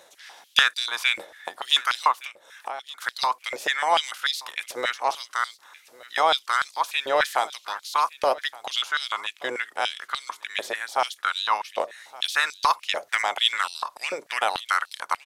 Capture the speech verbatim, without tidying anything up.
tieteellisen niin hintajouston ajatuksen kautta, niin siinä on olemassa riski, että se myös osaltaan joiltain osin joissain tapauksissa saattaa pikkusen syödä niitä kannustimia siihen säästöön ja joustoon. Ja sen takia tämän rinnalla on todella tärkeää